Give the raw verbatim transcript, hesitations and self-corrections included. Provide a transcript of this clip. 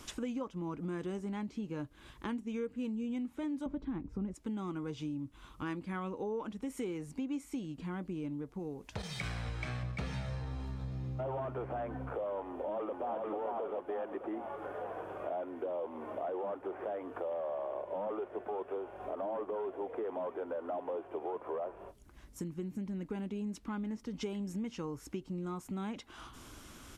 for the yacht mod murders in Antigua, and the European Union fends off attacks on its banana regime. I'm Carol Orr, and this is B B C Caribbean Report. I want to thank um, all the party workers of the N D P, and um, I want to thank uh, all the supporters and all those who came out in their numbers to vote for us. Saint Vincent and the Grenadines Prime Minister James Mitchell speaking last night